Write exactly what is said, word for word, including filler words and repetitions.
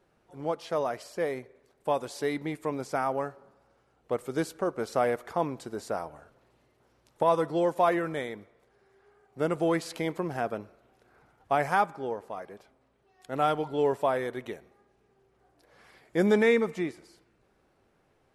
And what shall I say? Father, save me from this hour. But for this purpose I have come to this hour. Father, glorify your name. Then a voice came from heaven. I have glorified it, and I will glorify it again. In the name of Jesus.